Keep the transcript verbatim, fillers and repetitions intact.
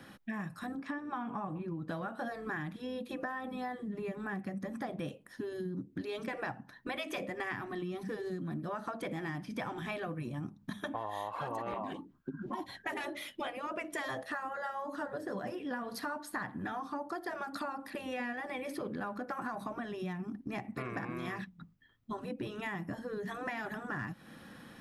ค่ะค่อนข้างมองออกอยู่แต่ว่าเผอิญหมาที่ที่บ้านเนี่ยเลี้ยงมากันตั้งแต่เด็กคือเลี้ยงกันแบบไม่ได้เจตนาเอามาเลี้ยงคือเหมือนกับว่าเขาเจตนาที่จะเอามาให้เราเลี้ยง อ๋อ เข้าใจไหม แต่เหมือนกับว่าไปเจอเขาแล้วเขารู้สึกว่าเอ้ยเราชอบสัตว์เนาะเขาก็จะมาคลอเคลียร์แล้วในที่สุดเราก็ต้องเอาเขามาเลี้ยงเนี่ยอืเป็นแบบเนี้ยมของพี่ปิงอ่ะก็คือทั้งแมวทั้งหมา